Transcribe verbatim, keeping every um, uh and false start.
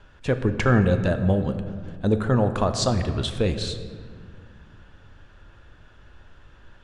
Shepard turned at that moment, and the colonel caught sight of his face.